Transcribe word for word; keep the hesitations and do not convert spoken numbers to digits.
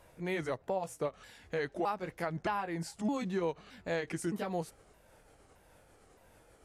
apposta eh, qua per cantare in studio, eh, che sentiamo